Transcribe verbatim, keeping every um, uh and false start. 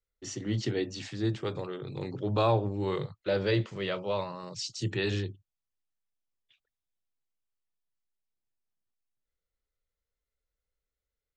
Et c'est lui qui va être diffusé, tu vois, dans le, dans le gros bar où euh, la veille, il pouvait y avoir un City P S G.